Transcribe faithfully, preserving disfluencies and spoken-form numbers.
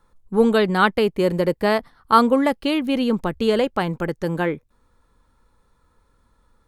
உங்கள் நாட்டைத் தேர்ந்தெடுக்க அங்குள்ள கீழ்விரியும் பட்டியலைப் பயன்படுத்துங்கள்.